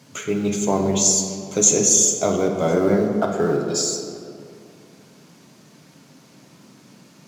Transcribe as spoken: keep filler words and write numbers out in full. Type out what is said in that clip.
Preniformes possess a labellum apparatus.